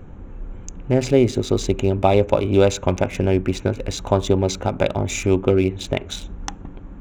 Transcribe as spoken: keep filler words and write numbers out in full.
Nestle is also seeking a buyer for its U S confectionery business as consumers cut back on sugary snacks